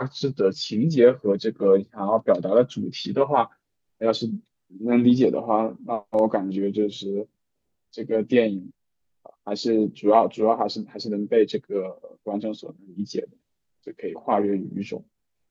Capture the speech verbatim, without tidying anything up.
致的情节和这个想要表达的主题的话，要是能理解的话，那我感觉就是这个电影还是主要主要还是还是能被这个观众所能理解的，就可以跨越语种。